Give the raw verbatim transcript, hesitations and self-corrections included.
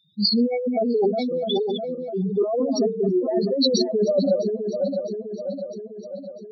Inclou les activitats de gestió del recurs.